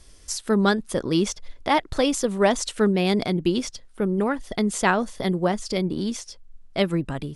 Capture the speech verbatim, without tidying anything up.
For months at least, that place of rest for man and beast, from north and south and west and east, everybody